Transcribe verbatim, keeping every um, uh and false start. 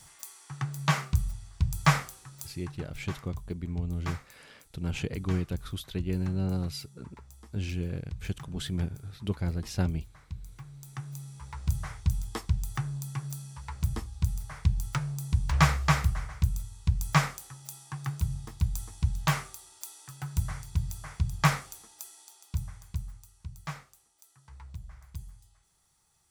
Siete a všetko ako keby možno, že to naše ego je tak sústredené na nás, že všetko musíme dokázať sami.